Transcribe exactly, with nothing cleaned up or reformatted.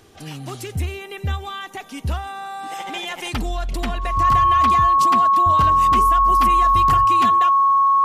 Mm. Put it in him now want take it all. Me have a go tool better than a girl through a tool. This a pussy have a cocky and